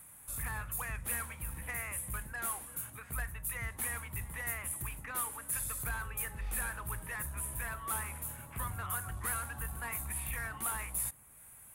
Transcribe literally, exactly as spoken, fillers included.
Times where various head, but no, let's let the dead bury the dead. We go into the valley of the shadow of death to set life. From the underground in the night to share light.